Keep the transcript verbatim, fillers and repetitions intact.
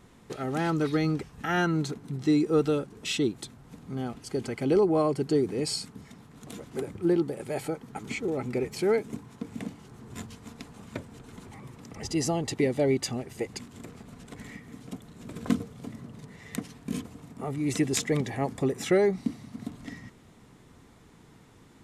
around the ring and the other sheet. Now it's going to take a little while to do this, but with a little bit of effort I'm sure I can get it through it. It's designed to be a very tight fit. I've used the other string to help pull it through.